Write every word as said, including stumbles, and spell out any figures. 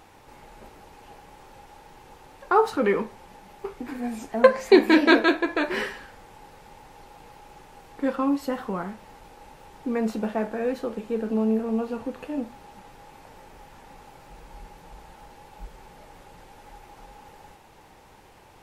Oogschaduw. Dat is oogschaduw. Kun je gewoon zeggen hoor. Die mensen begrijpen heus wel dat je dat nog niet allemaal zo goed kent.